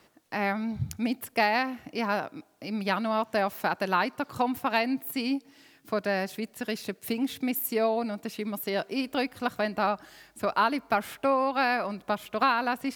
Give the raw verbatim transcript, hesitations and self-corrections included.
ähm, mitgeben. Ich durfte im Januar an der Leiterkonferenz sein von der Schweizerischen Pfingstmission und das ist immer sehr eindrücklich, wenn da so alle Pastoren und Pastoralassistenten